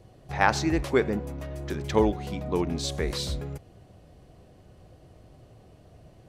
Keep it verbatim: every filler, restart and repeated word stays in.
capacity of the equipment to the total heat load in space.